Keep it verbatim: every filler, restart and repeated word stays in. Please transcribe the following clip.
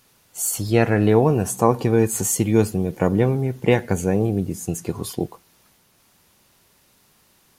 Сьерра-Леоне сталкивается с серьезными проблемами при оказании медицинских услуг.